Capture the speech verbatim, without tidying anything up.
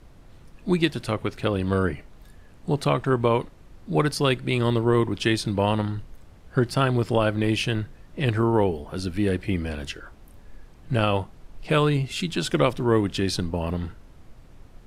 we get to talk with Kelly Murray. We'll talk to her about what it's like being on the road with Jason Bonham, her time with Live Nation, and her role as a V I P manager. Now, Kelly, she just got off the road with Jason Bonham.